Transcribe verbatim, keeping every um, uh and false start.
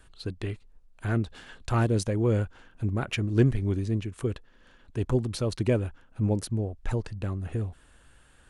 said Dick, and, tired as they were, and Matcham limping with his injured foot, they pulled themselves together and once more pelted down the hill.